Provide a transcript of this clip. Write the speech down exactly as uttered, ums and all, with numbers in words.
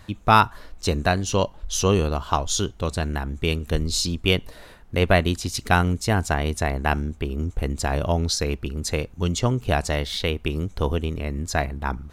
第八，简单说，所有的好事都在南边跟西边。礼拜二这一天，正财在南边，偏财往西边找，文昌徛在西边，桃花人缘在南